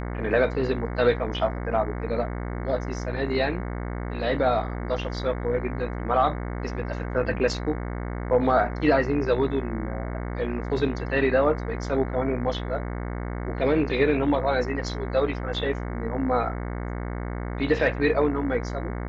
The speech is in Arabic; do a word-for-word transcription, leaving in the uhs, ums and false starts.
كان اللعيبه بتنزل مرتبكه ومش عارفه تلعب وكده. لا دلوقتي السنه دي يعني اللعيبه عندها شخصيه قويه جدا في الملعب، كسبت اخر ثلاثه كلاسيكو، فهم اكيد عايزين يزودوا ال- الفوز المتتالي دوت ويكسبوا كمان الماتش ده. وكمان غير ان هم طبعا عايزين يكسبوا الدوري، فانا شايف ان هم في دافع كبير قوي ان هم يكسبوا.